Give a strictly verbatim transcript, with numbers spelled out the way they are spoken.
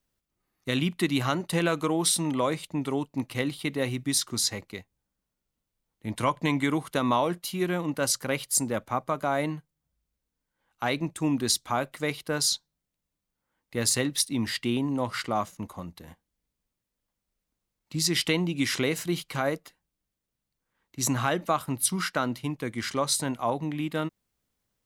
Er liebte die handtellergroßen, leuchtend roten Kelche der Hibiskushecke, den trockenen Geruch der Maultiere und das Krächzen der Papageien, Eigentum des Parkwächters, der selbst im Stehen noch schlafen konnte. Diese ständige Schläfrigkeit, diesen halbwachen Zustand hinter geschlossenen Augenlidern,